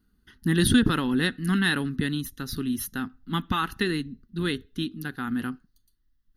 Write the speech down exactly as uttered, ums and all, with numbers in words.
Nelle sue parole, non era un pianista solista, ma parte dei duetti da camera.